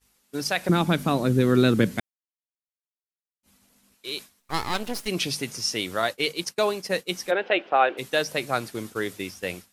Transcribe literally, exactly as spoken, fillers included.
In the second half, I felt like they were a little bit better. It, I, I'm just interested to see, right? It, it's going to it's going to take time. It does take time to improve these things.